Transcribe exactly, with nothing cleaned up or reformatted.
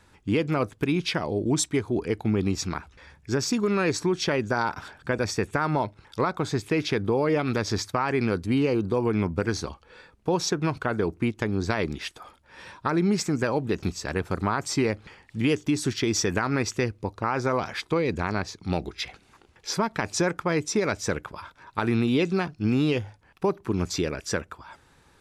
jedna od priča o uspjehu ekumenizma. Zasigurno je slučaj da, kada ste tamo, lako se steče dojam da se stvari ne odvijaju dovoljno brzo, posebno kada je u pitanju zajedništvo. Ali mislim da je obljetnica reformacije dvije tisuće sedamnaeste. pokazala što je danas moguće. Svaka crkva je cijela crkva, ali nijedna nije potpuno cijela crkva.